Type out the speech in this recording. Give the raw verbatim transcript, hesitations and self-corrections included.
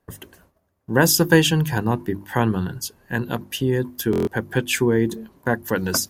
Reservation cannot be permanent, and appear to perpetuate backwardness.